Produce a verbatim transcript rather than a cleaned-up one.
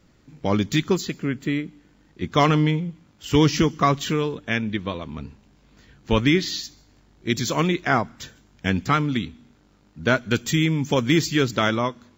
political security, economy, socio-cultural, and development. For this, it is only apt and timely that the theme for this year's dialogue